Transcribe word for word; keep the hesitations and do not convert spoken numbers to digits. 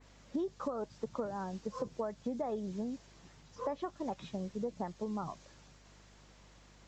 He quotes the Quran to support Judaism's special connection to the Temple Mount.